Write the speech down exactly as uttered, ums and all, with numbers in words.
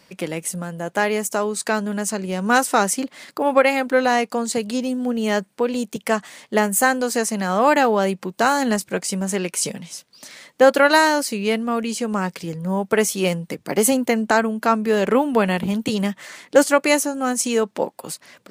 que la exmandataria está buscando una salida más fácil, como por ejemplo la de conseguir inmunidad política lanzándose a senadora o a diputada en las próximas elecciones. De otro lado, si bien Mauricio Macri, el nuevo presidente, parece intentar un cambio de rumbo en Argentina, los tropiezos no han sido pocos.